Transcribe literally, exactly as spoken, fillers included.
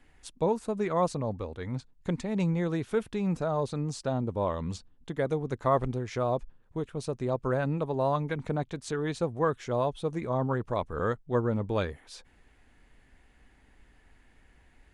Both of the arsenal buildings, containing nearly fifteen thousand stand-of-arms, together with the carpenter shop, which was at the upper end of a long and connected series of workshops of the armory proper, were in a blaze.